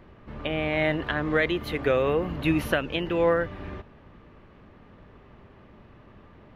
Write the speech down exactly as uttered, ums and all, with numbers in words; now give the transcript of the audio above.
and I'm ready to go do some indoor